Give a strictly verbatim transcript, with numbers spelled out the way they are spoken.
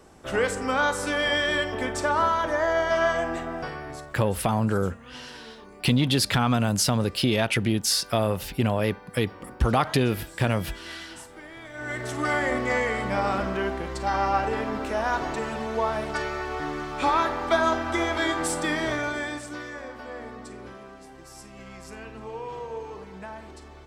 Christmas in Katahdin. Co-founder, can you just comment on some of the key attributes of, you know, a, a productive kind of spirits ringing under Katahdin, Captain White, heartfelt giving still is living, 'tis the season holy night.